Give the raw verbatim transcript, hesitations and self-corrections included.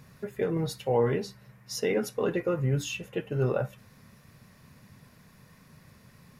After filming stories, Sayles' political views shifted to the left.